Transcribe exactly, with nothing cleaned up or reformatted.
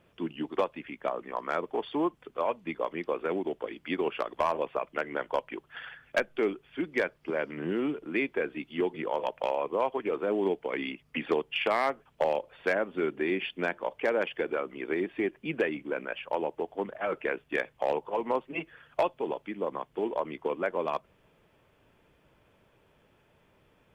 tudjuk ratifikálni a Mercosurt, addig, amíg az Európai Bíróság válaszát meg nem kapjuk. Ettől függetlenül létezik jogi alap arra, hogy az Európai Bizottság a szerződésnek a kereskedelmi részét ideiglenes alapokon elkezdje alkalmazni, attól a pillanattól, amikor legalább